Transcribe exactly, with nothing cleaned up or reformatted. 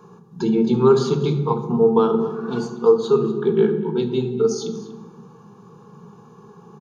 The University of Mobile is also located within the city.